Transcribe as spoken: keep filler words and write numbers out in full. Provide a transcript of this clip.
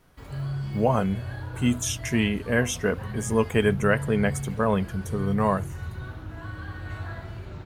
One, Peachtree Airstrip, is located directly next to Burlington to the north.